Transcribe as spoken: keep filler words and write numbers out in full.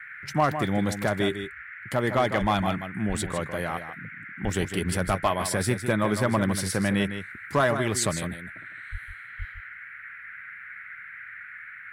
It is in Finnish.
Martin mun mielestä kävi, kävi kaiken maailman muusikoita ja musiikki-ihmisiä tapaamassa. Ja sitten oli semmoinen, missä se meni Brian Wilsonin